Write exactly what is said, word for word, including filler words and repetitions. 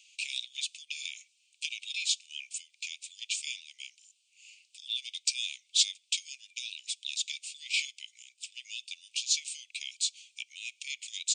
calories per day. Get at least one food kit for each family member. For a limited time, save two hundred dollars plus get free shipping on three-month emergency food kits at my patriots